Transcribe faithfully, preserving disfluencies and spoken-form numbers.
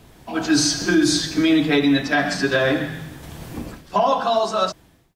which is who's communicating the text today. Paul calls us